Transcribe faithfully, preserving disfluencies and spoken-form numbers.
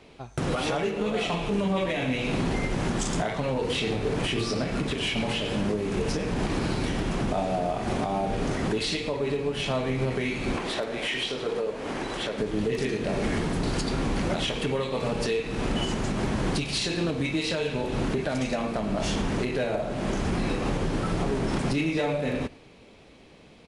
শারীরিকভাবে সম্পূর্ণভাবে আমি এখনো সেভাবে সুস্থ নাই, কিছু সমস্যা এখন রয়ে গেছে। আর দেশে কবে যাব স্বাভাবিকভাবেই শারীরিক সুস্থতা তো সাথে রিলেটেড। এটা আর সবচেয়ে বড় কথা হচ্ছে চিকিৎসার জন্য বিদেশে আসবো এটা আমি জানতাম না, এটা যিনি জানতেন